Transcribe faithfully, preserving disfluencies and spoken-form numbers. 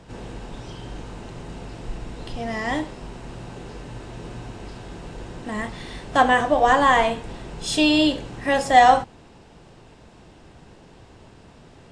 โอเคนะนะต่อมาเขาบอกว่าอะไร she herself